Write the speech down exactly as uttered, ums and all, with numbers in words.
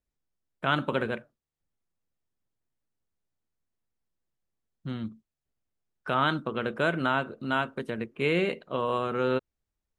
कान पकड़कर। हम्म। कान पकड़कर नाक नाक पे चढ़ के और